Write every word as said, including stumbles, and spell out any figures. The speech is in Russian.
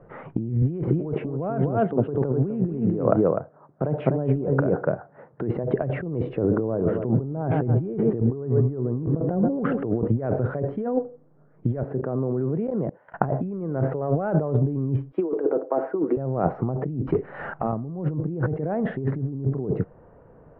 И здесь очень важно, чтобы это выглядело про человека. То есть о, о чем я сейчас говорю? Чтобы наше действие было сделано не потому, что вот я захотел, я сэкономлю время, а именно слова должны нести вот этот посыл для вас. Смотрите, мы можем приехать раньше, если вы не против.